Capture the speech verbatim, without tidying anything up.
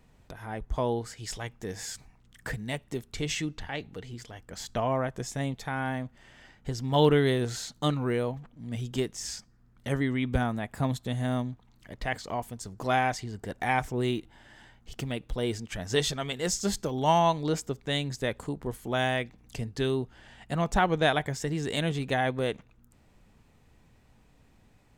the high post. He's like this connective tissue type, but he's like a star at the same time. His motor is unreal. I mean, he gets every rebound that comes to him, attacks offensive glass. He's a good athlete. He can make plays in transition. I mean, it's just a long list of things that Cooper Flagg can do. And on top of that, like I said, he's an energy guy, but